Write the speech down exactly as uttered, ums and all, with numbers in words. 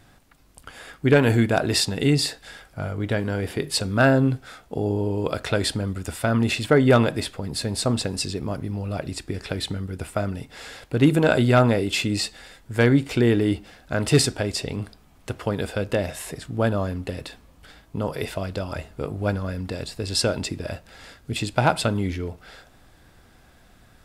We don't know who that listener is. Uh, we don't know if it's a man or a close member of the family. She's very young at this point, so in some senses it might be more likely to be a close member of the family. But even at a young age, she's very clearly anticipating the point of her death. It's when I am dead. Not if I die, but when I am dead. There's a certainty there, which is perhaps unusual.